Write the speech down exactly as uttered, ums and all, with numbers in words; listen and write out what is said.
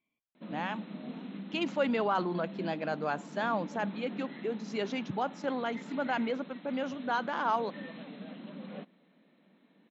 Né? Quem foi meu aluno aqui na graduação sabia que eu, eu dizia, gente, bota o celular em cima da mesa para me ajudar a dar aula.